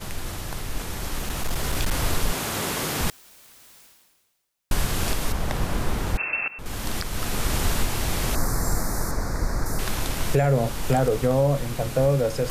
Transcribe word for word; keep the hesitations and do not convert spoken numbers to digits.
Claro, claro, yo encantado de hacer